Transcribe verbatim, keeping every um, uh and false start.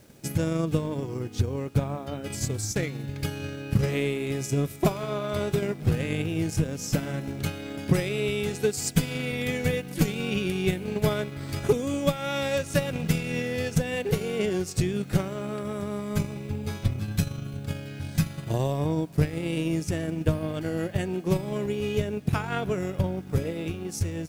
the Lord your God. So sing. Praise the Father, praise the Son, praise the Spirit, three in one, who was and is and is to come. All praise and honor and glory and power, all praise is